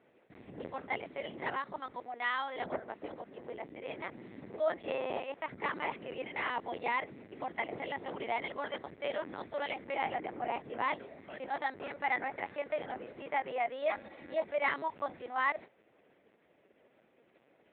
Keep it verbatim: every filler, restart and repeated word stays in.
y fortalecer el trabajo mancomunado de la Conurbación Coquimbo y La Serena con eh, estas cámaras que vienen a apoyar y fortalecer la seguridad en el borde costero, no solo a la espera de la temporada estival, sino también para nuestra gente que nos visita día a día, y esperamos continuar